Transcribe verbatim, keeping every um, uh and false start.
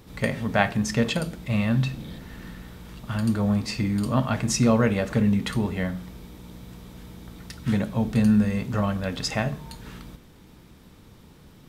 Okay, we're back in SketchUp, and I'm going to, oh, I can see already I've got a new tool here. I'm going to open the drawing that I just had.